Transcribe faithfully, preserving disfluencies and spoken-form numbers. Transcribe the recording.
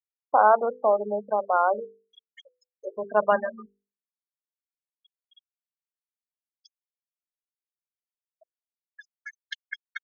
cansada só do meu trabalho. Eu estou trabalhando.